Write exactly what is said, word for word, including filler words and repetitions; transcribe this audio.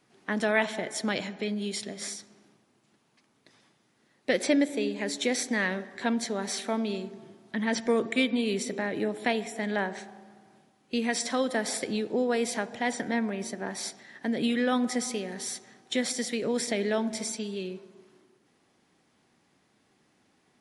and our efforts might have been useless. But Timothy has just now come to us from you and has brought good news about your faith and love. He has told us that you always have pleasant memories of us and that you long to see us, just as we also long to see you.